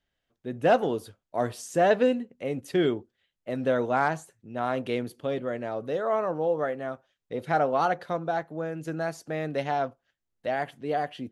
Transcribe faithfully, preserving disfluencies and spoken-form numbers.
The Devils are seven and two in their last nine games played right now. They're on a roll right now. They've had a lot of comeback wins in that span. They have they actually they actually